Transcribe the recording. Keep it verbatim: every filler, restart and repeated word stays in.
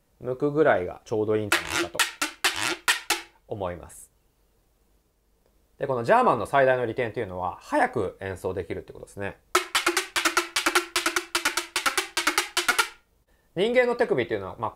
向くぐらいがちょうどいいんじゃないかと思います。で、このジャーマンの最大の利点というのは、早く演奏できるってことですね。人間の手首っていうのは、まあ、